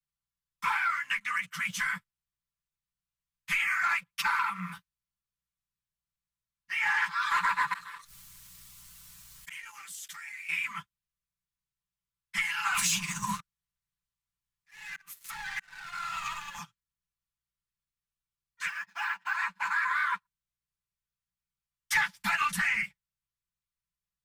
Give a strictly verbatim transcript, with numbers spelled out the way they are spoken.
Burn, ignorant creature! Here I come! You will scream! He loves you! Inferno! Death penalty!